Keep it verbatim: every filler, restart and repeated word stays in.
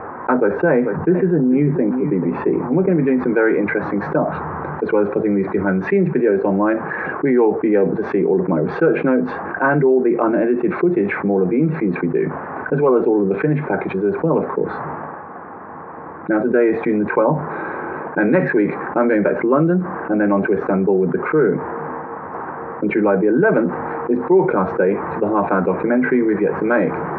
As I say, this is a new thing for B B C, and we're going to be doing some very interesting stuff. As well as putting these behind-the-scenes videos online, we will be able to see all of my research notes and all the unedited footage from all of the interviews we do, as well as all of the finished packages as well, of course. Now today is June the twelfth, and next week I'm going back to London and then on to Istanbul with the crew. On July the eleventh is broadcast day for the half-hour documentary we've yet to make.